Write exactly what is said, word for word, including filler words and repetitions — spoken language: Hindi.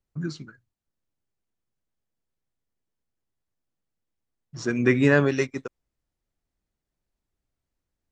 उसमें जिंदगी ना मिलेगी तो